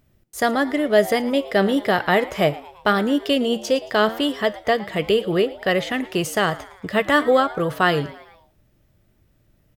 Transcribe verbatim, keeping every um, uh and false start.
समग्र वज़न में कमी का अर्थ है पानी के नीचे काफी हद तक घटे हुए कर्षण के साथ घटा हुआ प्रोफ़ाइल।